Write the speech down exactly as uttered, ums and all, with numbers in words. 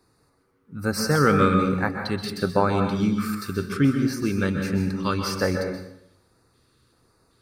The ceremony acted to bind youth to the previously mentioned high state.